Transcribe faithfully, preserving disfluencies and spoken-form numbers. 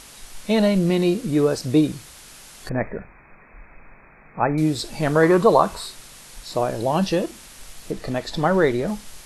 and a mini U S B connector. I use Ham Radio Deluxe, so I launch it, it connects to my radio,